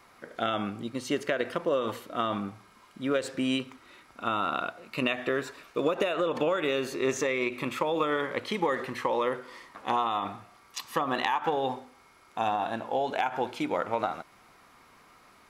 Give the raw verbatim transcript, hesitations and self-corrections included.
Um, you can see it's got a couple of um, U S B uh, connectors, but what that little board is is a controller, a keyboard controller um, from an Apple, uh, an old Apple keyboard. Hold on.